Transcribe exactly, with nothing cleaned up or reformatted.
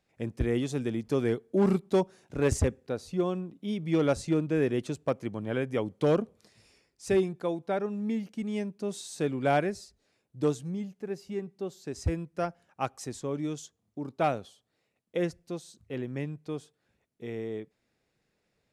entre ellos el delito de hurto, receptación y violación de derechos patrimoniales de autor. Se incautaron mil quinientos celulares, dos mil trescientos sesenta accesorios hurtados. Estos elementos eh,